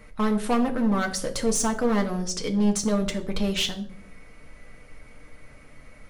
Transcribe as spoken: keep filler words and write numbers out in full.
Our informant remarks that to a psychoanalyst it needs no interpretation.